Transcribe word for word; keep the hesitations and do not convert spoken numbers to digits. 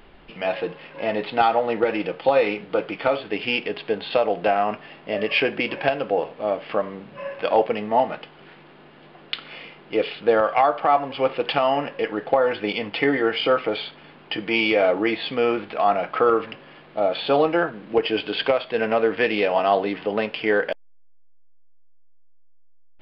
method, and it's not only ready to play, but because of the heat it's been settled down, and it should be dependable uh, from the opening moment. If there are problems with the tone, it requires the interior surface to be uh, re-smoothed on a curved uh, cylinder, which is discussed in another video, and I'll leave the link here.